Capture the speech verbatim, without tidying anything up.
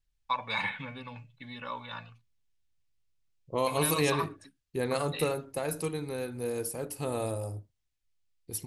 حرب يعني ما بينهم كبيرة أوي يعني. اه، لكن هي قصدي الصراحة يعني، يعني انت انت عايز تقول ان ان ساعتها اسمه